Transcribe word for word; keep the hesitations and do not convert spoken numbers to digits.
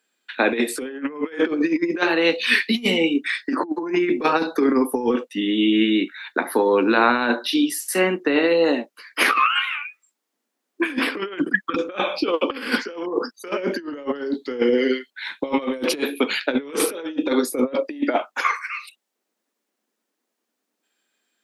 Adesso è il momento di gridare, yay, i cuori battono forti, la folla ci sente. Siamo stati veramente, mamma mia, Jeff, la nostra vita questa partita.